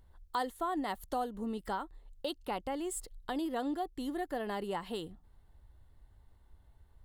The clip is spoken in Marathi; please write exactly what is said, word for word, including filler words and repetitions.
अल्फा नॅफ्थॉल भूमिका एक कॅटॅलिस्ट आणि रंग तीव्र करणारी आहे.